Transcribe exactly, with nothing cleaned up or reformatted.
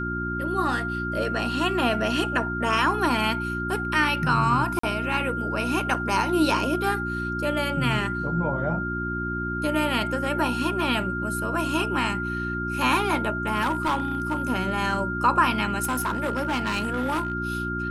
Đúng rồi, tại vì bài hát này là bài hát độc đáo mà ít ai có thể ra được một bài hát độc đáo như vậy hết á. Cho nên là Đúng rồi á. cho nên là tôi thấy bài hát này là một số bài hát mà khá là độc đáo, không không thể nào có bài nào mà so sánh được với bài này luôn á.